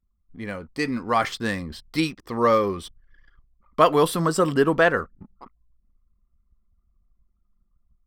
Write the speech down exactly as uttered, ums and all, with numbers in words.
you know, didn't rush things, deep throws. But Wilson was a little better.